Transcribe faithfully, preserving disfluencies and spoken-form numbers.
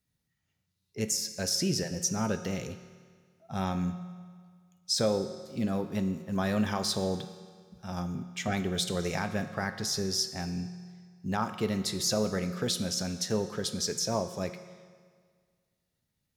It's a season. It's not a day. Um, so, you know, in, in my own household, um, trying to restore the Advent practices and not get into celebrating Christmas until Christmas itself. Like,